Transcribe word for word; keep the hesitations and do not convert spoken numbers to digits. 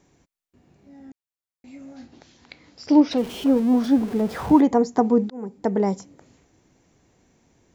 слушай фил мужик блядь хули там с тобой думать то блядь